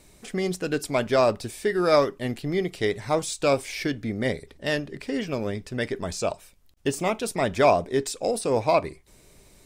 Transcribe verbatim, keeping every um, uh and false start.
which means that it's my job to figure out and communicate how stuff should be made, and occasionally to make it myself. It's not just my job, it's also a hobby.